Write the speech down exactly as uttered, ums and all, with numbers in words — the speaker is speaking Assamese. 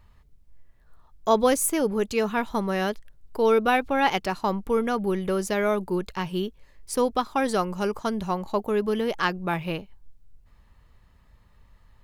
অৱশ্যে উভতি অহাৰ সময়ত ক'ৰবাৰ পৰা এটা সম্পূৰ্ণ বুলড'জাৰৰ গোট আহি চৌপাশৰ জংঘলখন ধ্বংস কৰিবলৈ আগবাঢ়ে।